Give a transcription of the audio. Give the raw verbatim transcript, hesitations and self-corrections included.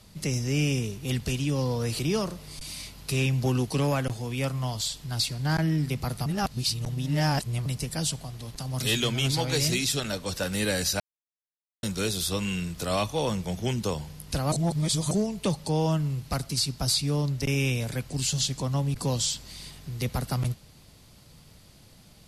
desde el periodo exterior, que involucró a los gobiernos nacional, departamental, vicinal, en este caso cuando estamos... Es lo mismo que se hizo en la costanera de San... Entonces, ¿son trabajos en conjunto? Trabajamos juntos con participación de recursos económicos departamentales.